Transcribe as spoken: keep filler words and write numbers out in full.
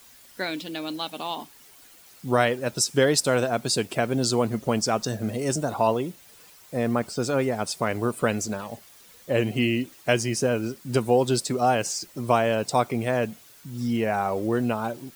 grown to know and love at all. Right. At the very start of the episode, Kevin is the one who points out to him, hey, isn't that Holly? And Michael says, oh, yeah, it's fine. We're friends now. And he, as he says, divulges to us via talking head, yeah, we're not